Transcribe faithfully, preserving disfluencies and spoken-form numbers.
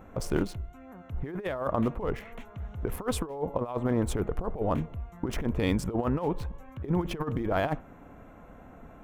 clusters. Here they are on the push. The first row allows me to insert the purple one, which contains the one note in whichever beat I act.